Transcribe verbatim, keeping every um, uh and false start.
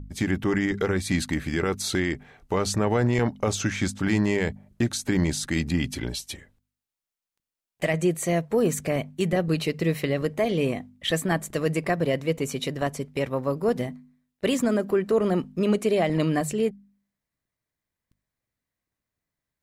территории Российской Федерации по основаниям осуществления экстремистской деятельности. Традиция поиска и добычи трюфеля в Италии шестнадцатого декабря две тысячи двадцать первого года признана культурным нематериальным наследием